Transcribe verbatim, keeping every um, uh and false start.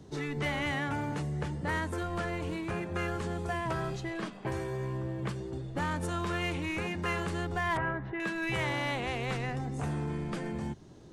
too damn. That's the way he feels about you. That's the way he feels about you, yes.